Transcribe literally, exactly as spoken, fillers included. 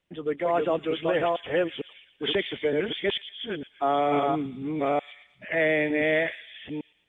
to the guys I've just let have the sex offenders. Um, uh, and uh,